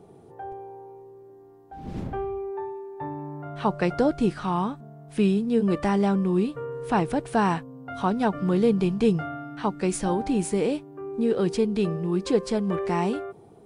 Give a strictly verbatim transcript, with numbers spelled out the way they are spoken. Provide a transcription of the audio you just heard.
Học cái tốt thì khó, ví như người ta leo núi, phải vất vả, khó nhọc mới lên đến đỉnh. Học cái xấu thì dễ, như ở trên đỉnh núi trượt chân một cái,